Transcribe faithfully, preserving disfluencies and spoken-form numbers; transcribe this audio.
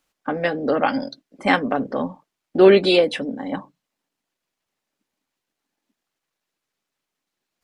안면도랑 태안반도 놀기에 좋나요?